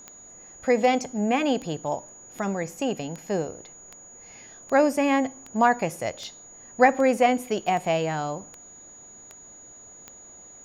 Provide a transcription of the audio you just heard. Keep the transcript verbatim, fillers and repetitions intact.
prevent many people from receiving food. Roseanne Markusich represents the F A O.